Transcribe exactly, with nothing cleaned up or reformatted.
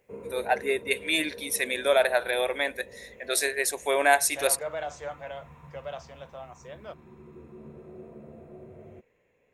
diez mil, quince mil dólares alrededormente. Entonces eso fue una situación. ¿Pero qué operación, pero, ¿qué operación le estaban haciendo?